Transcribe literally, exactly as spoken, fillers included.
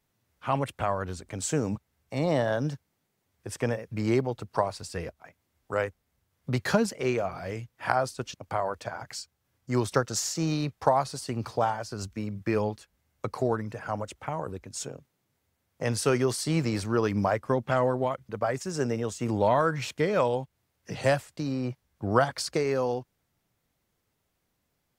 how much power does it consume, and it's going to be able to process A I, right? Because A I has such a power tax, you will start to see processing classes be built according to how much power they consume. And so you'll see these really micro power devices, and then you'll see large scale, hefty, rack scale